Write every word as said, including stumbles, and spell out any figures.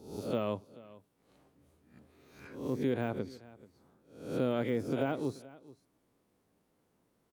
So we'll see what happens. So okay, so that was